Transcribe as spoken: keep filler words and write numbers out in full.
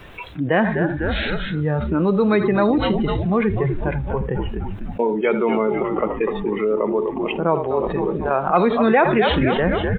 Да? Да? Ясно. Ну, думаете, научитесь, сможете работать? Ну, я думаю, это в процессе уже работы можно. Работы, да. А вы с нуля пришли, да?